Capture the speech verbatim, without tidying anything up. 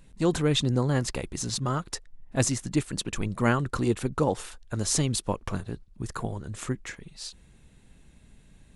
The alteration in the landscape is as marked as is the difference between ground cleared for golf and the same spot planted with corn and fruit trees.